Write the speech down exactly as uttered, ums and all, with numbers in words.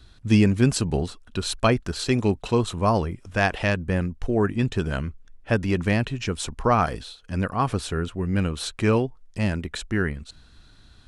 The Invincibles, despite the single close volley that had been poured into them, had the advantage of surprise, and their officers were men of skill and experience.